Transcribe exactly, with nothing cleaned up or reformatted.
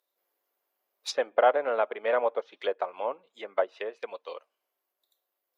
S'empraren en la primera motocicleta al món i en vaixells de motor.